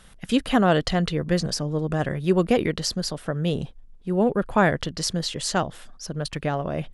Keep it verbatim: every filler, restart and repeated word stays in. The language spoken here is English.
If you cannot attend to your business a little better, you will get your dismissal from me. You won't require to dismiss yourself," said Mister Galloway.